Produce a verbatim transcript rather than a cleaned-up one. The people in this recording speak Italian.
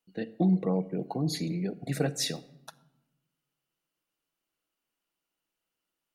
un proprio consiglio di frazione.